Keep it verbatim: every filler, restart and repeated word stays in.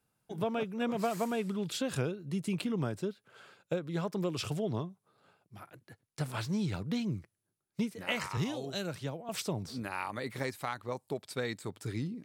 Waarmee ik, nee, maar waar, waarmee ik bedoel te zeggen, die tien kilometer, uh, je had hem wel eens gewonnen, maar d- dat was niet jouw ding. Niet nou, echt heel erg jouw afstand. Nou, maar ik reed vaak wel top twee, top drie.